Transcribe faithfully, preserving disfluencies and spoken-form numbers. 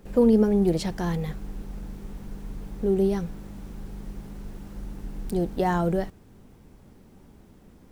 พรุ่งนี้มันอยู่ราชการนะรู้หรือยังหยุดยาวด้วย